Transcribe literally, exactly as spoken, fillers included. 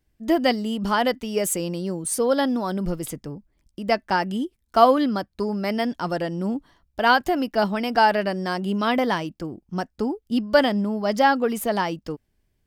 ಯುದ್ಧದಲ್ಲಿ ಭಾರತೀಯ ಸೇನೆಯು ಸೋಲನ್ನು ಅನುಭವಿಸಿತು, ಇದಕ್ಕಾಗಿ ಕೌಲ್ ಮತ್ತು ಮೆನನ್ ಅವರನ್ನು ಪ್ರಾಥಮಿಕ ಹೊಣೆಗಾರರನ್ನಾಗಿ ಮಾಡಲಾಯಿತು ಮತ್ತು ಇಬ್ಬರನ್ನೂ ವಜಾಗೊಳಿಸಲಾಯಿತು.